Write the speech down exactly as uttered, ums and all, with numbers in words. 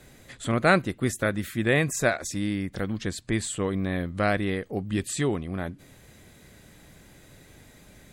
sono tanti e questa diffidenza si traduce spesso in varie obiezioni. Una